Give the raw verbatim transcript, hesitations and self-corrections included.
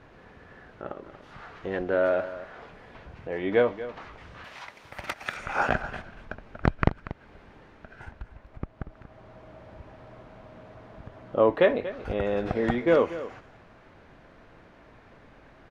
Um, and uh, there you go. Okay, and here you go.